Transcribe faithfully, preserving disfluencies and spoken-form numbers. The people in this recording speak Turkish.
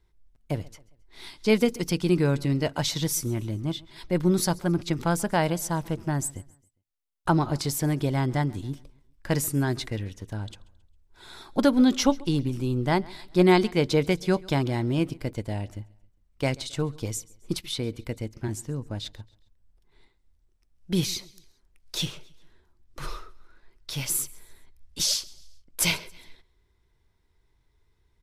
Evet, Cevdet ötekini gördüğünde aşırı sinirlenir ve bunu saklamak için fazla gayret sarf etmezdi. Ama acısını gelenden değil, karısından çıkarırdı daha çok. O da bunu çok iyi bildiğinden genellikle Cevdet yokken gelmeye dikkat ederdi. Gerçi çoğu kez hiçbir şeye dikkat etmezdi, o başka. Bir, iki, bu kez işte.